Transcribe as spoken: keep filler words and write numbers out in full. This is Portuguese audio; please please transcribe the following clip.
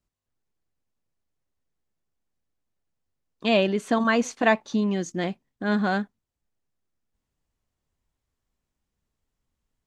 É, eles são mais fraquinhos, né? Aham.